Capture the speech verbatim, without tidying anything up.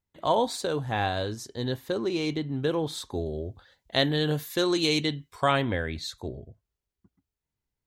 It also has an affiliated middle school and an affiliated primary school.